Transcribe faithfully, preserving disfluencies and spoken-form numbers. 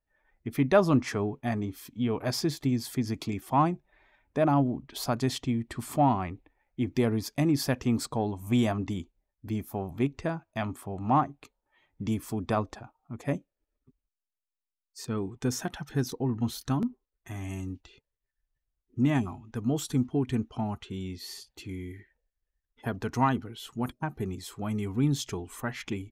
If it doesn't show and if your S S D is physically fine, then I would suggest you to find if there is any settings called V M D. V for Victor, M for Mike, D for Delta. Okay. So the setup is almost done, and now the most important part is to have the drivers. What happens is when you reinstall freshly